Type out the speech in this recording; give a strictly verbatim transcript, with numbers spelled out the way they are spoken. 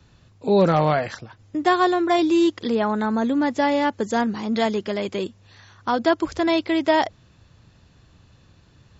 او راوایخله. دغه لومړی لیک له یو نامعلومه ځایه په ځان مهین را لېږلی دی او دا پوښتنه یې کړې ده